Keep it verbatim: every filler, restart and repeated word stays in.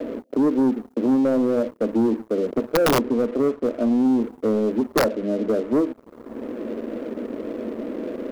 требует внимания с обеих сторон. Как правило, эти вопросы, они э, висят иногда в воздухе,